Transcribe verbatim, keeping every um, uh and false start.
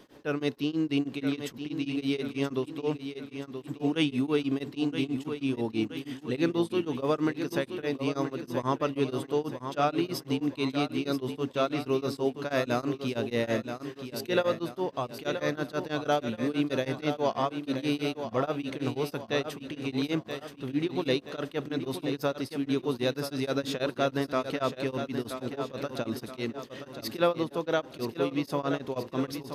में तीन दिन के लिए छुट्टी दी गई है। जी हाँ दोस्तों, पूरे यूएई में तीन दिन छुट्टी होगी। लेकिन दोस्तों जो गवर्नमेंट के सेक्टर हैं, जी हाँ वहाँ पर जो दोस्तों चालीस दिन के लिए, जी हाँ दोस्तों चालीस रोजा शोक का ऐलान किया गया है। इसके अलावा दोस्तों आप क्या कहना चाहते हैं, अगर आप यूएई में रहते हैं तो आपके लिए एक बड़ा वीकेंड हो सकता है छुट्टी के लिए। तो वीडियो को लाइक करके अपने दोस्तों के साथ इस वीडियो को ज्यादा से ज्यादा शेयर कर दें ताकि आपके और भी दोस्तों को पता चल सके। इसके अलावा दोस्तों अगर आपके और कोई भी सवाल है तो आप कमेंट